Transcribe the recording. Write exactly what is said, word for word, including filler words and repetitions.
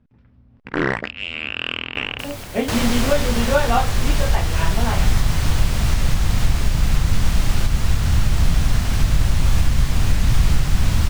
เฮ้ยยินดีด้วยยินดีด้วยแล้วนี่จะแต่งงานเมื่อไหร่